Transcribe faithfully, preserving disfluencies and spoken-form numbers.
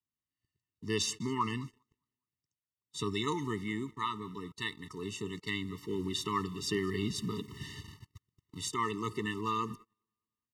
this morning. So the overview probably technically should have came before we started the series, but we started looking at love